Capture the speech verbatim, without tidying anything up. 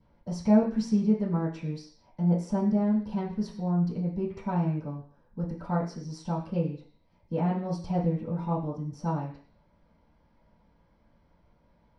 A scout preceded the marchers, and at sundown camp was formed in a big triangle, with the carts as a stockade, the animals tethered or hobbled inside.